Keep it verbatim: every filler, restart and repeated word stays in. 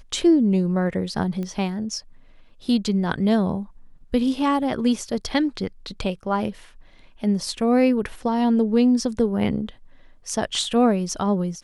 two new murders on his hands. He did not know, but he had at least attempted to take life, and the story would fly on the wings of the wind. Such stories always